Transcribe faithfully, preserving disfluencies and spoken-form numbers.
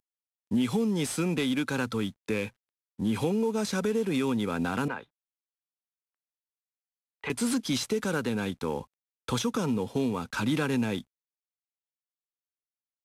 日本に住んでいるからといって、日本語が喋れるようにはならない。手続きしてからでないと、図書館の本は借りられない。